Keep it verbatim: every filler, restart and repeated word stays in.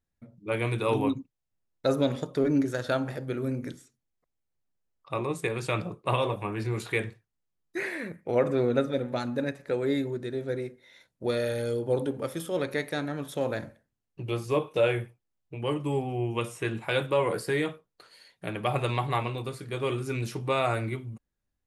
ده جامد قوي برضه. لازم نحط وينجز عشان بحب الوينجز. خلاص يا باشا هنحطها لك مفيش مشكلة. وبرضه لازم يبقى عندنا تيك اواي ودليفري، وبرضه يبقى في صالة، كده كده نعمل صالة يعني. بالظبط أيوة. وبرضه بس الحاجات بقى الرئيسية، يعني بعد ما احنا عملنا دراسة جدوى لازم نشوف بقى هنجيب